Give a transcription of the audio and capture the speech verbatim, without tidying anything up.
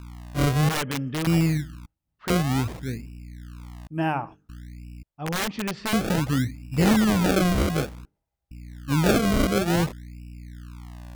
as we have been doing previously. Now, I want you to see something. Down a little bit. Another little bit.